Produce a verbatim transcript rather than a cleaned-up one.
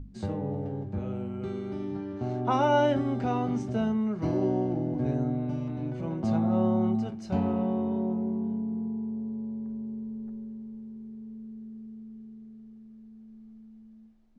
I'm constant roving from town to town.